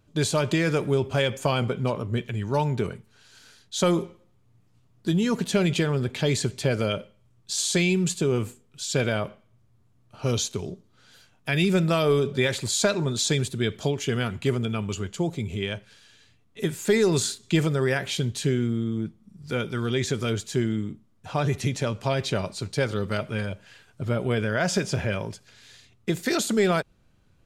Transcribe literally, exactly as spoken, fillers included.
this idea that we'll pay a fine but not admit any wrongdoing. So the New York Attorney General in the case of Tether seems to have set out her stall. And even though the actual settlement seems to be a paltry amount, given the numbers we're talking here, it feels, given the reaction to the, the release of those two highly detailed pie charts of Tether about their about where their assets are held, it feels to me like